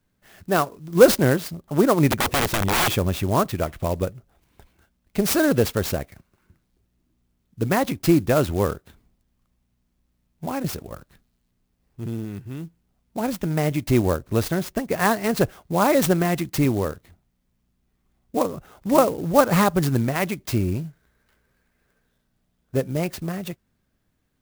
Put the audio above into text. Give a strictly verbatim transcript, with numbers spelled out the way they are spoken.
Now, listeners, we don't need to go play this on your show unless you want to, Doctor Paul, but consider this for a second. The magic tea does work. Why does it work? Mm-hmm. Why does the magic tea work? Listeners, think, answer. Why does the magic tea work? What, what, what happens in the magic tea that makes magic?